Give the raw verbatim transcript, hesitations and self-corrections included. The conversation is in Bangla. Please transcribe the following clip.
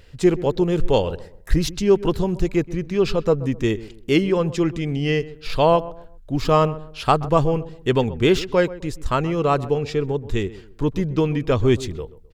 এর পতনের পর খ্রিস্টীয় প্রথম থেকে তৃতীয় শতাব্দীতে এই অঞ্চলটি নিয়ে শক, কুষাণ, সাতবাহন এবং বেশ কয়েকটি স্থানীয় রাজবংশের মধ্যে প্রতিদ্বন্দ্বিতা হয়েছিল।